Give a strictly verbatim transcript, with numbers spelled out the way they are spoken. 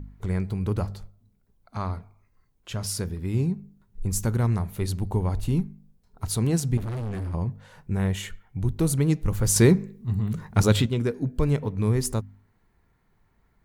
klientům dodat. A čas se vyvíjí, Instagram nám facebookovatí a co mě zbývá jiného, než buď to změnit profesi mm-hmm. a začít někde úplně od nuly stát